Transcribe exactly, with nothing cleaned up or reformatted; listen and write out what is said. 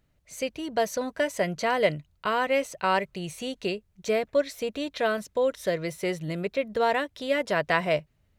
City बसों का संचालन R S R T C के Jaipur city transport services limited द्वारा किया जाता है।